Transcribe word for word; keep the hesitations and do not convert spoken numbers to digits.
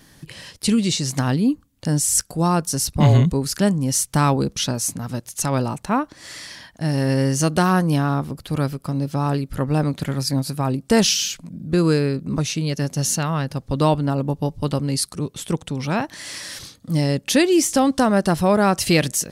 Ci ludzie się znali, ten skład zespołu mhm. był względnie stały przez nawet całe lata. Zadania, które wykonywali, problemy, które rozwiązywali, też były może nie te, te same, to podobne albo po podobnej skru- strukturze. Czyli stąd ta metafora twierdzy.